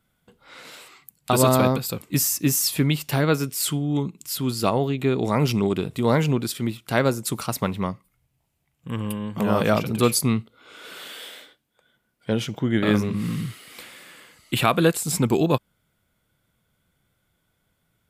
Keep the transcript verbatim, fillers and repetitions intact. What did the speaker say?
Das ist der zweitbeste. Ist, ist für mich teilweise zu, zu saurige Orangennote. Die Orangennote ist für mich teilweise zu krass manchmal. Mhm, aber ja, ja ansonsten wäre das schon cool gewesen. Ähm, ich habe letztens eine Beobachtung